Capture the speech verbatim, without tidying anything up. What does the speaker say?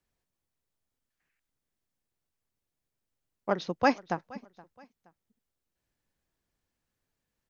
Por supuesto.